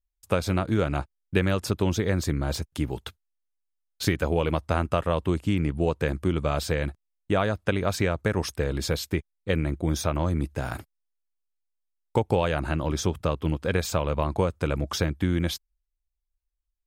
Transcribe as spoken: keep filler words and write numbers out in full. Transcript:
Vastaisena yönä Demeltsa tunsi ensimmäiset kivut. Siitä huolimatta hän tarrautui kiinni vuoteen pylvääseen ja ajatteli asiaa perusteellisesti ennen kuin sanoi mitään. Koko ajan hän oli suhtautunut edessä olevaan koettelemukseen tyynesti